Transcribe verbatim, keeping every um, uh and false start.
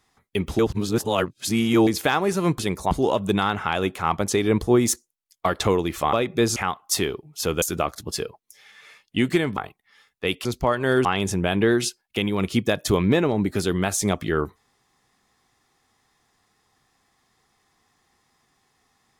employees, families of employees of the non-highly compensated employees are totally fine. Like business count too, so that's deductible too. You can invite they business partners, clients, and vendors. Again, you want to keep that to a minimum because they're messing up your